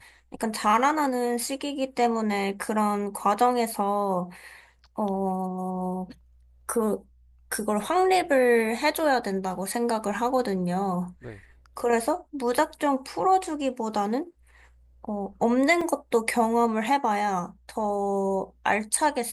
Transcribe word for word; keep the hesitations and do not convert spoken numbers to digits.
약간 자라나는 시기이기 때문에 그런 과정에서, 어, 그, 그걸 확립을 해줘야 된다고 생각을 하거든요. 네. 그래서 무작정 풀어주기보다는, 어, 없는 것도 경험을 해봐야 더 알차게